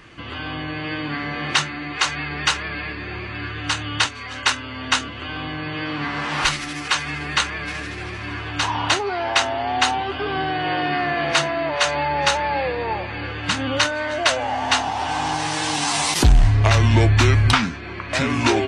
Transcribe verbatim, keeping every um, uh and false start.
Hello baby, hello